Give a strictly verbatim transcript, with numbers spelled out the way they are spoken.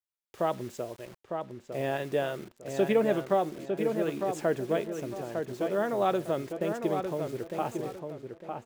problem solving, problem solving, and, um, and so if you don't have a problem, so if you don't really, have a problem, it's hard to write sometimes. It's hard to so there aren't a lot of um, Thanksgiving poems that are possible.